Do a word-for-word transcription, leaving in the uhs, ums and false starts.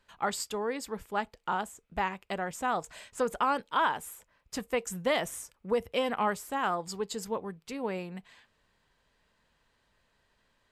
Our stories reflect us back at ourselves. So it's on us to fix this within ourselves, which is what we're doing